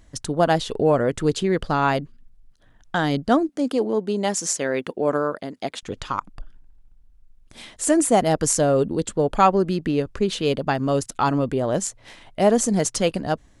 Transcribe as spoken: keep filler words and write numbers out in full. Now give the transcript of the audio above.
as to what I should order, to which he replied, "I don't think it will be necessary to order an extra top." Since that episode, which will probably be appreciated by most automobilists, Edison has taken up